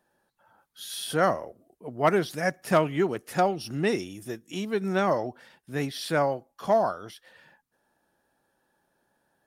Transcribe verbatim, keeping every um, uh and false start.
So, what does that tell you? It tells me that even though they sell cars